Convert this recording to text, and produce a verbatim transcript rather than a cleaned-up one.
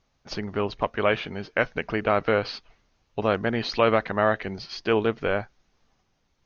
Singville's population is ethnically diverse, although many Slovak Americans still live there.